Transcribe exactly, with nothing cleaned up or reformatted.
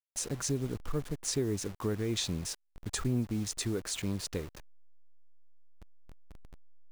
exhibit a perfect series of gradations between these two extreme states.